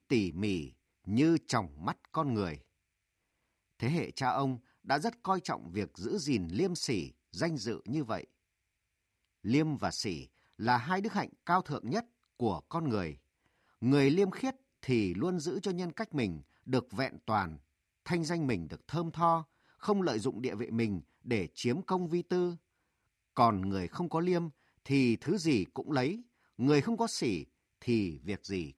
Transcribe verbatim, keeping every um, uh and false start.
tỉ mỉ như tròng mắt con người. Thế hệ cha ông đã rất coi trọng việc giữ gìn liêm sỉ, danh dự như vậy. Liêm và sỉ là hai đức hạnh cao thượng nhất của con người. Người liêm khiết thì luôn giữ cho nhân cách mình được vẹn toàn, thanh danh mình được thơm tho, không lợi dụng địa vị mình để chiếm công vi tư. Còn người không có liêm thì thứ gì cũng lấy, người không có sỉ thì việc gì